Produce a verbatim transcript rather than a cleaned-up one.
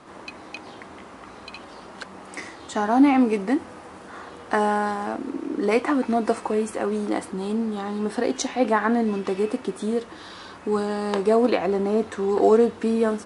شعرها ناعم جدا. آه لقيتها بتنضف كويس قوي الاسنان، يعني ما فرقتش حاجه عن المنتجات الكتير وجو الاعلانات واورال بي